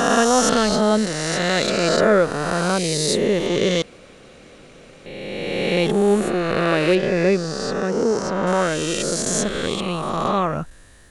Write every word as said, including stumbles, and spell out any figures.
I lost my son. My waking moments, my thoughts are horror, which was separating horror.